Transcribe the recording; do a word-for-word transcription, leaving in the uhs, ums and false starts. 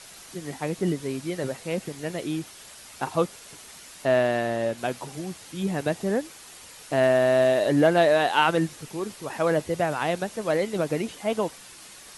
ان الحاجات اللي زي دي انا بخاف ان انا ايه احط آه مجهود فيها مثلا، آه اللي انا اعمل في كورس واحاول اتابع معاه مثلا، ولا اني ما جاليش حاجه